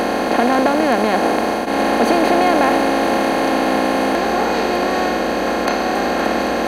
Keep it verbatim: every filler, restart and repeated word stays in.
常常当那碗面，我请你吃面吧。